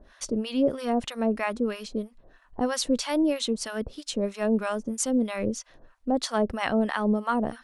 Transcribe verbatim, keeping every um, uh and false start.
Immediately after my graduation, I was for ten years or so a teacher of young girls in seminaries, much like my own alma mater.